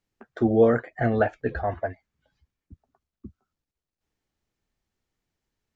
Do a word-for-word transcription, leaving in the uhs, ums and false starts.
to work and left the company.